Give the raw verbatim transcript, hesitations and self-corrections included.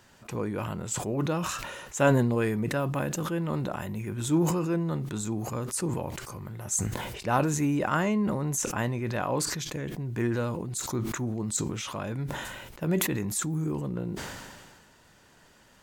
Johannes Rodach seine neue Mitarbeiterin und einige Besucherinnen und Besucher zu Wort kommen lassen. Ich lade Sie ein, uns einige der ausgestellten Bilder und Skulpturen zu beschreiben, damit wir den Zuhörenden